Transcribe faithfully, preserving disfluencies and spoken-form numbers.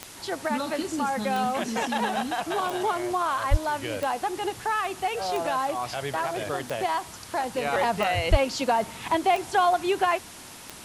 Your breakfast, Margot. Mwah, mwah, mwah. I love Good. you guys. I'm going to cry. Thanks, oh, you guys. Awesome. Happy that was birthday. the best present yeah. ever. Birthday. Thanks, you guys. And thanks to all of you guys.